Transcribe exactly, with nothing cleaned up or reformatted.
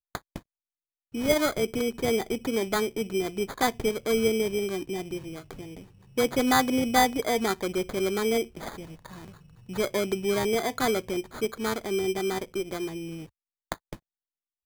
Yero ekirike na ikine bang idna bitakir oyene ringo na dirio kende. Yeke magni bagi ena kode telemangen isirikari. Jo odburane okalo pent chik mar emenda mar ida manyie.